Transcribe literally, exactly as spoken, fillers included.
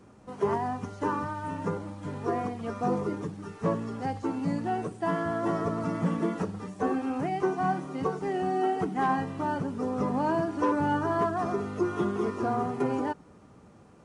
Have shy when you boasted that you knew the sound. Soon we toasted to the night while the moon was around. You told me